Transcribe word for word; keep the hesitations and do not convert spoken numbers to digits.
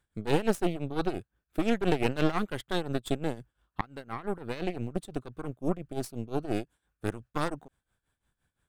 வேலை செய்யும் போது ஃபீல்டுல என்னெல்லாம் கஷ்டம் இருந்துச்சுன்னு அந்த நாளோட வேலையை முடிச்சதுக்கு அப்புறம் கூடி பேசும்போது வெறுப்பா இருக்கும்.